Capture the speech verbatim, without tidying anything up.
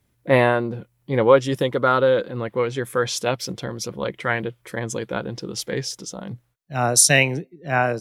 And, you know, what did you think about it? And like, what was your first steps in terms of like trying to translate that into the space design? Uh, saying, uh,